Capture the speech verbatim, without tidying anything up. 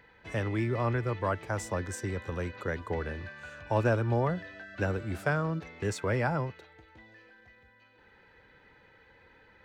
and we honor the broadcast legacy of the late Greg Gordon. All that and more, now that you found this way out.